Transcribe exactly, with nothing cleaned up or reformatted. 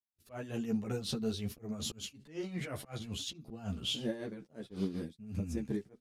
falha a lembrança das informações que tenho, já fazem uns cinco anos. É, é verdade, está uhum. sempre